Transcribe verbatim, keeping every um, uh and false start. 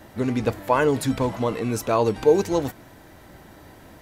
going to be the final two Pokemon in this battle. They're both level